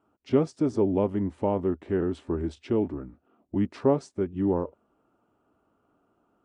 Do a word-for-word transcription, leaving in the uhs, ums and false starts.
Just as a loving father cares for his children, we trust that you are